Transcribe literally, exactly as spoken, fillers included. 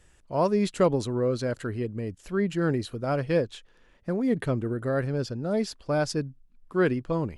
All these troubles arose after he had made three journeys without a hitch, and we had come to regard him as a nice, placid, gritty pony.